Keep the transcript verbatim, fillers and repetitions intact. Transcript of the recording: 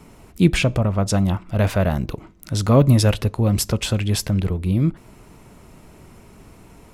i przeprowadzenia referendum. Zgodnie z artykułem sto czterdziestym drugim